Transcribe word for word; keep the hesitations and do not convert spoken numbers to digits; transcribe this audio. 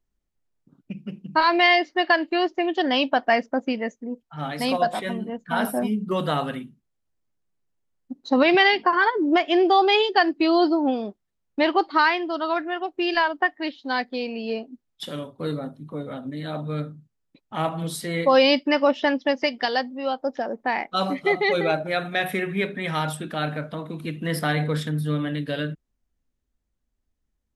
हाँ, मैं इसमें कंफ्यूज थी, मुझे नहीं पता इसका सीरियसली। हाँ, इसका नहीं पता था ऑप्शन मुझे इसका था आंसर। सी, गोदावरी। अच्छा, वही मैंने कहा ना, मैं इन दो में ही कंफ्यूज हूँ। मेरे को था इन दोनों का, बट मेरे को फील आ रहा था कृष्णा के लिए। चलो कोई बात नहीं, कोई बात नहीं। अब आप मुझसे, कोई नहीं, इतने क्वेश्चंस में से गलत भी हुआ तो चलता है। अब अब कोई बात नहीं, अब मैं फिर भी अपनी हार स्वीकार करता हूँ, क्योंकि इतने सारे क्वेश्चंस जो है मैंने गलत